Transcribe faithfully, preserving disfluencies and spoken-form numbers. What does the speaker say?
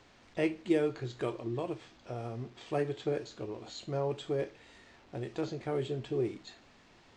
egg yolk has got a lot of um, flavour to it, it's got a lot of smell to it, and it does encourage them to eat.